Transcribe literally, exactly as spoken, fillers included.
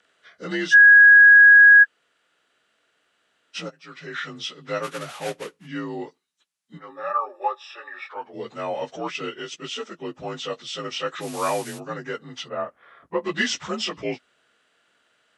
And these exhortations that are going to help you no matter what sin you struggle with. Now, of course, it, it specifically points out the sin of sexual immorality, and we're going to get into that. But, but these principles